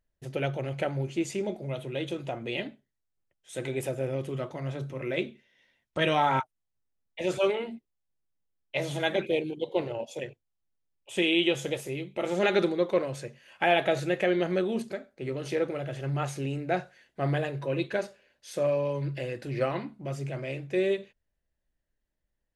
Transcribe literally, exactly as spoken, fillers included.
Quizás tú la conozcas muchísimo, congratulations también. Sé que quizás de tú la conoces por ley, pero a esos son, esas son las que todo el mundo conoce. Sí, yo sé que sí, pero esas son las que todo el mundo conoce. Ahora, las canciones que a mí más me gustan, que yo considero como las canciones más lindas, más melancólicas, son eh, Too Young, básicamente.